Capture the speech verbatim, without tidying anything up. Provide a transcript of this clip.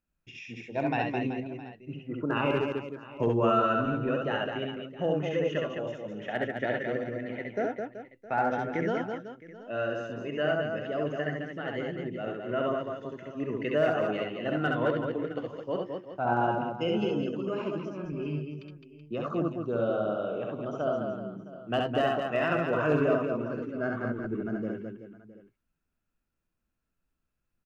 مش مش مجمع الدنيا، مش بيكون عارف هو مين بيودي على فين، هو مش لاقي شغف اصلا، مش عارف مش عارف يودي من حته. فعشان كده آه، اسمه ايه ده، بيبقى في اول سنه تسمع دايما بيبقى كلها بقى تخصصات كتير وكده، او يعني لما مواد من كل التخصصات، فبالتالي ان كل واحد مثلا ايه ياخد آه، ياخد مثلا ماده فيعرف هو حابب ايه اكتر، مثلا إن انا حابب الماده دي.